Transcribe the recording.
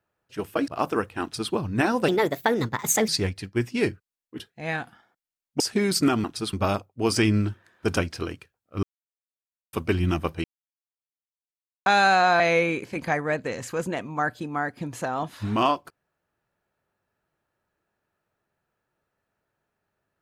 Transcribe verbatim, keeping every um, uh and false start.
your Facebook, other accounts as well. Now they know the phone number associated with you. Yeah. Whose number was in the data leak? A billion other people. I think I read this. Wasn't it Marky Mark himself? Mark